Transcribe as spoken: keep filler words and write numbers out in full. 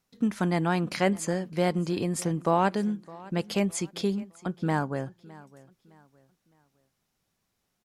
Von der neuen Grenze werden die Inseln Borden, Mackenzie King und Melville.